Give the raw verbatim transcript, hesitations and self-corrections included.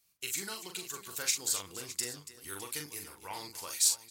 If you're not looking for professionals on LinkedIn, you're looking in the wrong place.